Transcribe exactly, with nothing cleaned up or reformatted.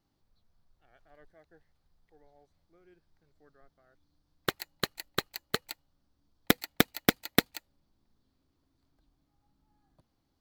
Alright, auto cocker, four balls loaded, and four dry fires.